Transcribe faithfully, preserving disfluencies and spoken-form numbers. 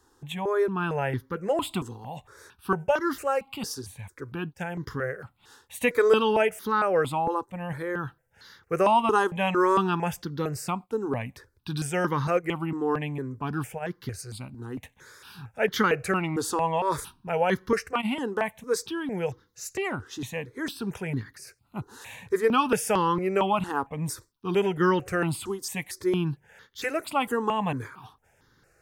joy in my life, but most of all, for butterfly kisses after bedtime prayer, sticking little white flowers all up in her hair. With all that I've done wrong, I must have done something right to deserve a hug every morning and butterfly kisses at night. I tried turning the song off. My wife pushed my hand back to the steering wheel. Steer, she said, here's some Kleenex. If you know the song, you know what happens. The little girl turns sweet sixteen. She looks like her mama now.